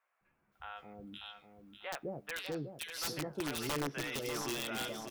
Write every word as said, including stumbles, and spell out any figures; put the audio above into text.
Um, um, yeah, there's, there's, there's nothing really to say beyond that.